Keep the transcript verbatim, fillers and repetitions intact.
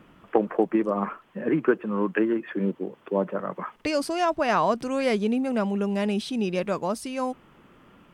ပုံဖော်ပေးပါအဲ့ဒီအတွက်ကျွန်တော်တို့ဒိတ်ရိတ်ဆွေးနွေးဖို့တွားကြတာပါတရုတ်ဆိုရဖွဲ့ရောသူတို့ရဲ့ယင်းနှိမ့်မြုပ်နှံမှုလုပ်ငန်းတွေရှိနေတဲ့အတွက်ကောစီယုံ